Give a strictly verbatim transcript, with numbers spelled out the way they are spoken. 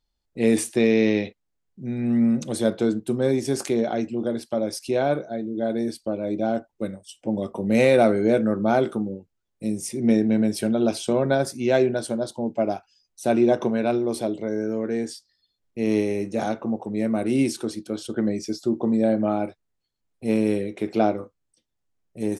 Este, mm, o sea, tú, tú me dices que hay lugares para esquiar, hay lugares para ir a, bueno, supongo a comer, a beber, normal, como en sí- me, me mencionas las zonas y hay unas zonas como para salir a comer a los alrededores, eh, ya como comida de mariscos y todo esto que me dices tú, comida de mar, eh, que claro.